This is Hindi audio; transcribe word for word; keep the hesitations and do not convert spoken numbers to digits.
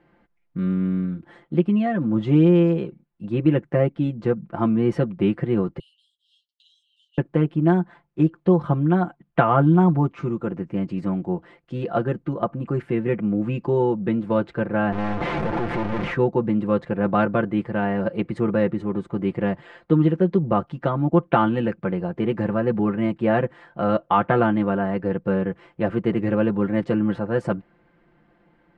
हम्म, लेकिन यार मुझे ये भी लगता है कि जब हम ये सब देख रहे होते हैं, लगता है कि ना एक तो हम ना टालना बहुत शुरू कर देते हैं चीज़ों को। कि अगर तू अपनी कोई फेवरेट मूवी को बिंज वॉच कर रहा है या कोई फेवरेट शो को बिंज वॉच कर रहा है, बार बार देख रहा है, एपिसोड बाय एपिसोड उसको देख रहा है, तो मुझे लगता है तू बाकी कामों को टालने लग पड़ेगा। तेरे घर वाले बोल रहे हैं कि यार अ, आटा लाने वाला है घर पर, या फिर तेरे घर वाले बोल रहे हैं चल मेरे साथ है सब